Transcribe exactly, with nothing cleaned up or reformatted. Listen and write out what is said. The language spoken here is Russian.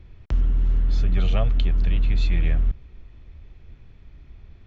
содержанки третья серия.